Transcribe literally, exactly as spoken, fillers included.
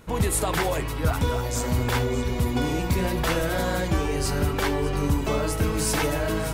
будет с тобой. Я забуду, никогда не забуду вас, друзья.